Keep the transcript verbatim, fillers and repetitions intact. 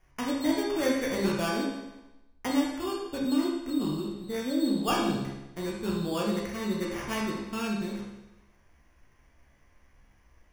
I had never cared for anybody, and I thought with my food there really wasn't anything more than a kind of excited fondness